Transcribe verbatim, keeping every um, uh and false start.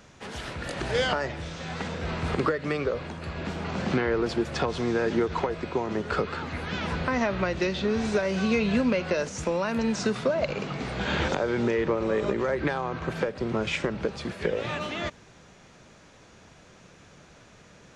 Hi, I'm Greg Mingo. Mary Elizabeth tells me that you're quite the gourmet cook. I have my dishes. I hear you make a slamming souffle. I haven't made one lately. Right now, I'm perfecting my shrimp etouffee.